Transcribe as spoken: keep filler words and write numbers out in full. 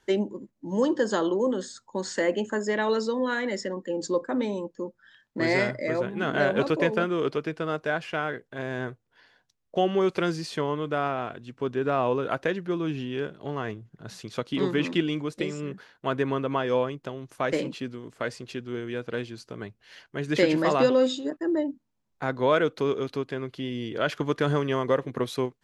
tem, muitas alunos conseguem fazer aulas online, aí você não tem deslocamento, Pois né? é, É, pois é. um- Não, é é, eu uma tô boa. tentando, eu tô tentando até achar é, como eu transiciono da, de poder dar aula, até de biologia online, assim. Só que eu vejo que Uhum, línguas tem um- exato. uma demanda maior, então faz Tem, sentido, faz sentido eu ir atrás disso também. Mas deixa eu te tem, mas falar. biologia também. Agora eu tô, eu tô tendo que. Eu acho que eu vou ter uma reunião agora com o professor